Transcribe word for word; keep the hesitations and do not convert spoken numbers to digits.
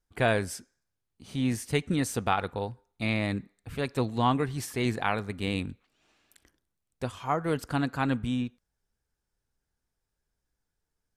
because he's taking a sabbatical, and I feel like the longer he stays out of the game, the harder it's gonna kind of be